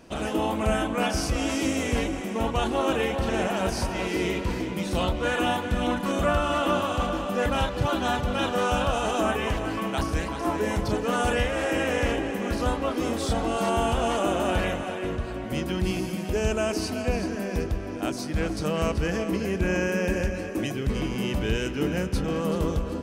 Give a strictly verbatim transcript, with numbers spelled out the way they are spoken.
من عمرم رسید نوبهاری که هستی، میخوام برم دور دورا دلم طاقت نداره، دست خوب تو داره روزامو میشماره. میدونی دل اسیره اسیر تا بمیره، میدونی بدون تو